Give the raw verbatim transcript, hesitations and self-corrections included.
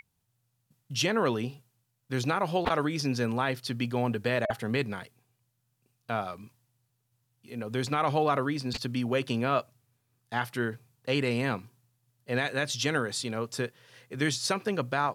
generally, there's not a whole lot of reasons in life to be going to bed after midnight. Um, you know, there's not a whole lot of reasons to be waking up after eight a.m. And that, that's generous, you know, to, there's something about